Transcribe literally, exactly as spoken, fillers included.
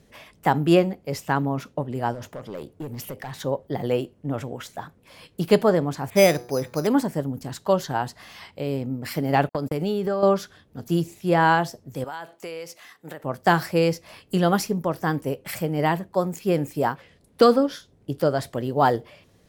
también estamos obligados por ley y en este caso la ley nos gusta. ¿Y qué podemos hacer? Pues podemos hacer muchas cosas, eh, generar contenidos, noticias, debates, reportajes y lo más importante, generar conciencia, todos y todas por igual.